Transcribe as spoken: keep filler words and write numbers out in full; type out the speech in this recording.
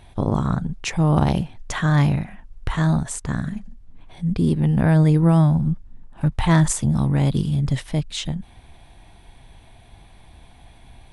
Babylon, Troy, Tyre, Palestine, and even early Rome are passing already into fiction.